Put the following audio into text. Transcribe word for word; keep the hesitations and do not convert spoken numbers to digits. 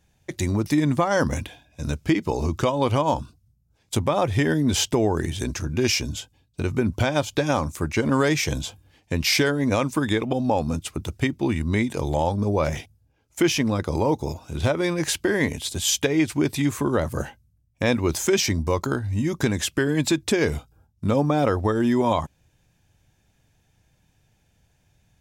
Connecting with the environment and the people who call it home. It's about hearing the stories and traditions that have been passed down for generations and sharing unforgettable moments with the people you meet along the way. Fishing like a local is having an experience that stays with you forever. And with Fishing Booker, you can experience it too, no matter where you are.